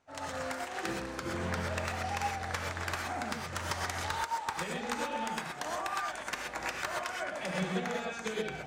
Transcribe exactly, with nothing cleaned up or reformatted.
Ladies and gentlemen,